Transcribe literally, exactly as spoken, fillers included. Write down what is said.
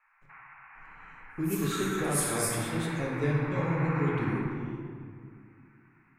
We need to seek God's righteousness, and then no one will do it.